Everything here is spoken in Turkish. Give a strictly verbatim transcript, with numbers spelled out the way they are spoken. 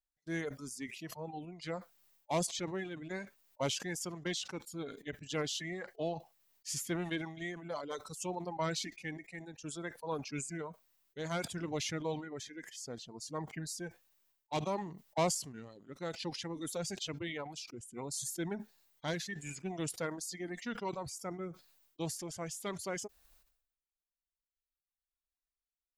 ya da zeki falan olunca az çabayla bile başka insanın beş katı yapacağı şeyi o sistemin verimliliği bile alakası olmadan her şeyi kendi kendine çözerek falan çözüyor. Ve her türlü başarılı olmayı başarıyor kişisel çabası. Ama kimisi adam basmıyor abi. Ne kadar çok çaba gösterse çabayı yanlış gösteriyor. Ama sistemin her şeyi düzgün göstermesi gerekiyor ki o adam sistemde dosya sistem sayesinde